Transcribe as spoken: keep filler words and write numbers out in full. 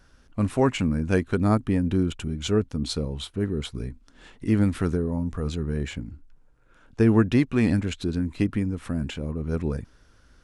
Unfortunately, they could not be induced to exert themselves vigorously, even for their own preservation. They were deeply interested in keeping the French out of Italy.